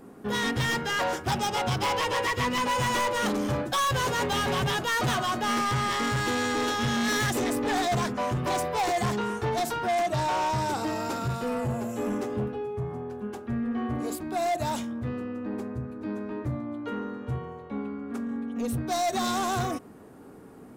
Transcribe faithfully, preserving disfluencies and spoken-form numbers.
Espera,